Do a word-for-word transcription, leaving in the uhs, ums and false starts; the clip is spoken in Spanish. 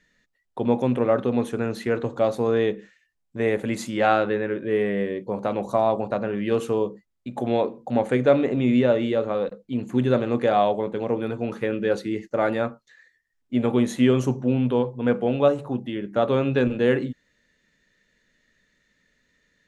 cómo controlar tu emoción en ciertos casos de, de felicidad, de, ner- de cuando estás enojado, cuando estás nervioso, y cómo, cómo afecta en mi día a día, o sea, influye también lo que hago cuando tengo reuniones con gente así extraña y no coincido en su punto, no me pongo a discutir, trato de entender y